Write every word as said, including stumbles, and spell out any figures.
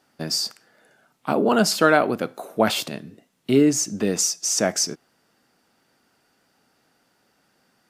this, I want to start out with a question. Is this sexist?